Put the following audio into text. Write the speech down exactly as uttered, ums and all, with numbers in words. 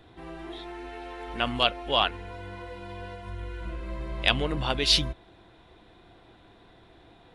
number one, এমনভাবে শিখ